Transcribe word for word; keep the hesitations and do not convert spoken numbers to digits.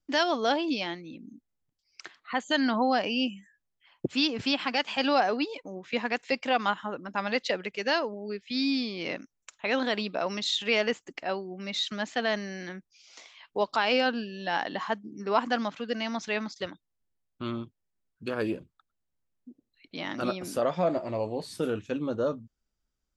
ده والله يعني حاسة ان هو ايه، في في حاجات حلوة قوي، وفي حاجات فكرة ما ح- ما اتعملتش قبل كده، وفي حاجات غريبة او مش رياليستيك او مش مثلا واقعية ل- لحد لواحدة المفروض ان هي مصرية مسلمة امم دي حقيقة. انا يعني. الصراحة انا انا ببص للفيلم ده